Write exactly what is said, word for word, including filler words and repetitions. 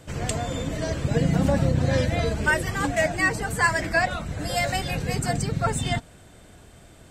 माझं नाव प्रज्ञा अशोक सावरकर, मी M A लिटरेचरची first year